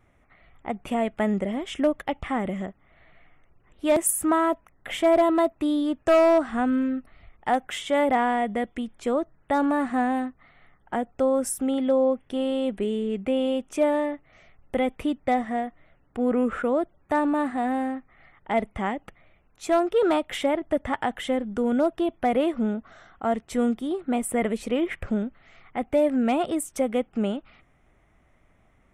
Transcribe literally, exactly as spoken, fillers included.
अध्याय पंद्रह श्लोक अठारह। यस्मात्क्षरमतीतोऽहम् अक्षरादपि चोत्तमः अतोऽस्मि लोके वेदे च प्रथितः पुरुषोत्तमः। अर्थात चूँकि मैं क्षर तथा अक्षर दोनों के परे हूँ और चूँकि मैं सर्वश्रेष्ठ हूँ, अतएव मैं इस जगत में